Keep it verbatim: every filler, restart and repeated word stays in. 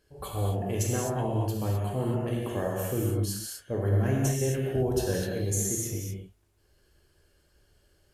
Con is now owned by Conagra Foods, but remains headquartered in the city.